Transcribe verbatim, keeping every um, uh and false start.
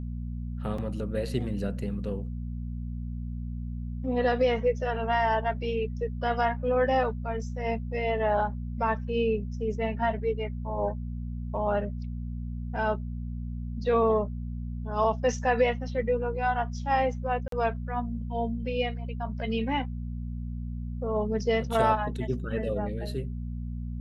हाँ मतलब वैसे ही मिल जाते हैं बताओ। मेरा भी ऐसे ही चल रहा है यार। अभी तो इतना वर्कलोड है, ऊपर से फिर अ, बाकी चीजें घर भी देखो, और अ, जो ऑफिस का भी ऐसा शेड्यूल हो गया। और अच्छा है इस बार तो वर्क फ्रॉम होम भी है मेरी कंपनी में, तो मुझे अच्छा थोड़ा आपको तो ये रेस्ट मिल फायदा हो गया जाता है। वैसे।